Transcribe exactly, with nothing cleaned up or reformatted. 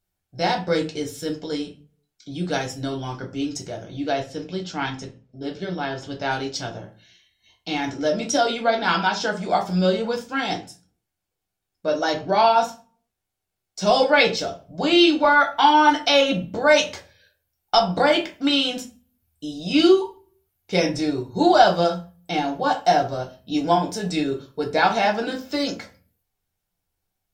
That break is simply you guys no longer being together. You guys simply trying to live your lives without each other. And let me tell you right now, I'm not sure if you are familiar with Friends, but like Ross told Rachel, we were on a break. A break means you can do whoever and whatever you want to do without having to think